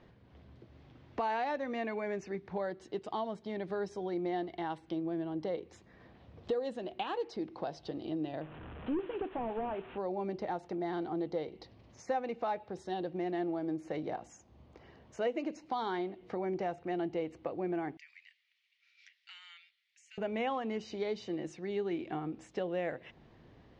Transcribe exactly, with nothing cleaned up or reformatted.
By other men or women's reports, it's almost universally men asking women on dates. There is an attitude question in there. Do you think it's all right for a woman to ask a man on a date? seventy-five percent of men and women say yes. So they think it's fine for women to ask men on dates, but women aren't doing it. Um, so the male initiation is really um, still there.